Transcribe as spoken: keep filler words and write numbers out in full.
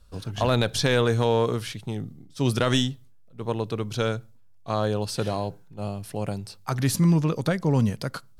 No, takže... Ale nepřejeli ho, všichni jsou zdraví, dopadlo to dobře a jelo se dál na Florence. A když jsme mluvili o té koloně, tak